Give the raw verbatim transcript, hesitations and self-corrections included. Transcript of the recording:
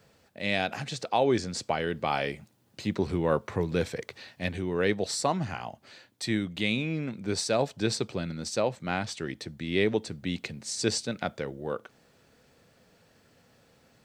And I'm just always inspired by people who are prolific and who are able somehow to gain the self-discipline and the self-mastery to be able to be consistent at their work.